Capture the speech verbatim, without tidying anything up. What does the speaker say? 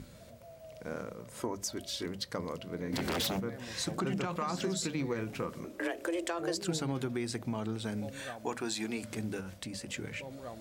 uh, thoughts which which come out of an education. But so could you talk the path is pretty well trodden. Right. Could you talk us through some of the basic models and what was unique in the tea situation?